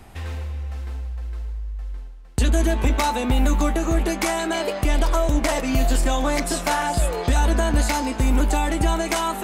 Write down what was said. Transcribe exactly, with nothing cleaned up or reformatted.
ਜਦੋਂ ਜੱਫੀ ਪਾਵੇ ਮੈਨੂੰ ਗੁੱਟ ਗੁੱਟ ਕੇ ਮੈਂ ਵੀ ਕਹਿੰਦਾ oh baby you just going too fast ਪਿਆਰ ਦਾ ਨਿਸ਼ਾਨੀ ਤੈਨੂੰ ਚੜ ਜਾਵੇਗਾ